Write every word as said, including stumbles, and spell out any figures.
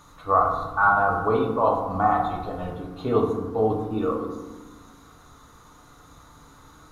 trust, and a wave of magic energy kills both heroes.